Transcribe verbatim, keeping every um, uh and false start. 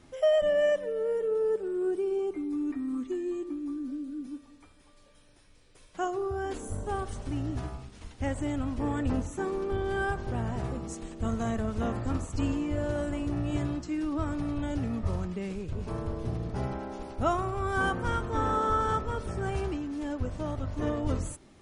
Oh, as softly as in a morning sunrise, the light of love comes stealing into on a newborn day. Oh, I'm a, I'm a flaming with all the glow of